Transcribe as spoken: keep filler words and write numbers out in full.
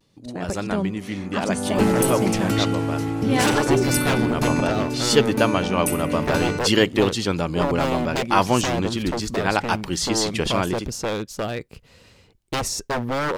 Chef d'état-major à Gonabambari, directeur de gendarmerie à Gonabambari. Avant journée, le dis, t'es là apprécier la situation à l'équipe. It's a real